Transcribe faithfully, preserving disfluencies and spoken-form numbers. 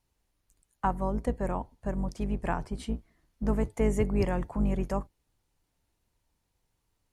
A volte però, per motivi pratici, dovette eseguire alcuni ritocchi